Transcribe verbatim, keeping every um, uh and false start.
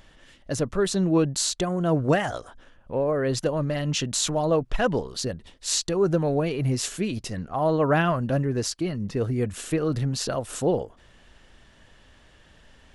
as a person would stone a well, or as though a man should swallow pebbles and stow them away in his feet and all around under the skin till he had filled himself full.